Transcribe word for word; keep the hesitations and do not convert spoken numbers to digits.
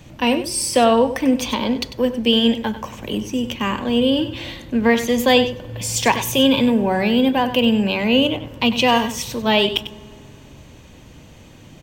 I'm so content with being a crazy cat lady versus like stressing and worrying about getting married. I just like